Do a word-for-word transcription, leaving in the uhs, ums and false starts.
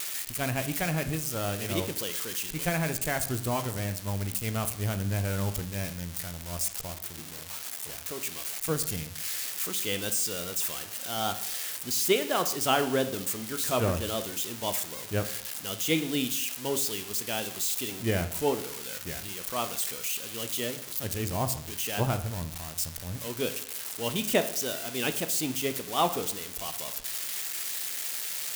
He kind of had he kind of had his uh, you Maybe know he can play Critchy. He kind of had his Casper's Doggervans moment. He came out from behind the net, had an open net, and then kind of lost the puck pretty good. Yeah, coach him up. First game. First game. That's uh, that's fine. Uh, the standouts, as I read them from your coverage Stud. and others in Buffalo. Yep. Now Jay Leach mostly was the guy that was getting yeah. quoted over there. Yeah. The uh, Providence coach. Uh, do you like Jay? Oh, Jay's awesome. Good chat. We'll have him on the pod at some point. Oh, good. Well, he kept. Uh, I mean, I kept seeing Jacob Lauko's name pop up.